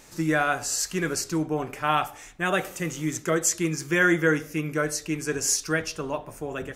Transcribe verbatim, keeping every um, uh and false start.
The uh, skin of a stillborn calf. Now they tend to use goat skins, very, very thin goat skins that are stretched a lot before they get